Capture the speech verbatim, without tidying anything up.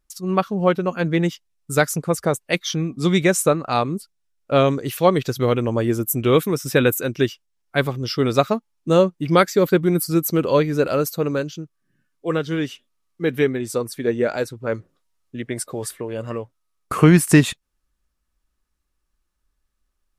und machen heute noch ein wenig Sachsen-Costcast Action, so wie gestern Abend. Ähm, ich freue mich, dass wir heute nochmal hier sitzen dürfen. Es ist ja letztendlich einfach eine schöne Sache. Ne? Ich mag es hier auf der Bühne zu sitzen mit euch. Ihr seid alles tolle Menschen. Und natürlich, mit wem bin ich sonst wieder hier? Also beim Lieblingskurs Florian. Hallo. Grüß dich.